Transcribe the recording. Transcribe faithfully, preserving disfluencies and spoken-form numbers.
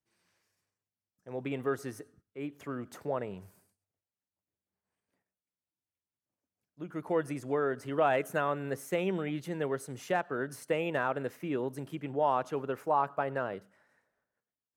And we'll be in verses eight through twenty. Luke records these words. He writes, "Now in the same region there were some shepherds staying out in the fields and keeping watch over their flock by night.